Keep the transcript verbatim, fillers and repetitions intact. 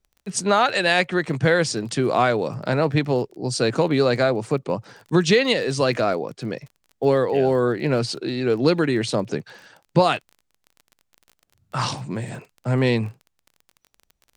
it's not an accurate comparison to Iowa. I know people will say, Colby, you like Iowa football. Virginia is like Iowa to me, or yeah. or you know you know Liberty or something. But oh man, I mean,